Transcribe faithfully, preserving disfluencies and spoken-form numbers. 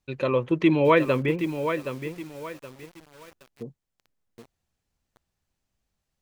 El Call of Duty Mobile también. Mobile también. Mobile también.